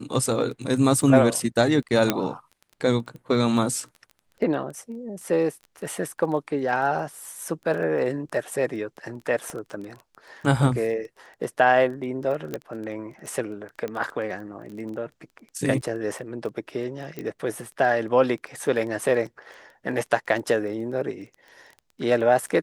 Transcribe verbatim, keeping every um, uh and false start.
O sea, es más Claro. universitario que algo, que algo que juegan más. Sí, no, sí, ese es, ese es como que ya súper en tercerio, en terzo también. Ajá, Porque está el indoor, le ponen, es el que más juegan, ¿no? El indoor, pe- sí. canchas de cemento pequeña, y después está el vóley que suelen hacer en, en estas canchas de indoor, y, y el básquet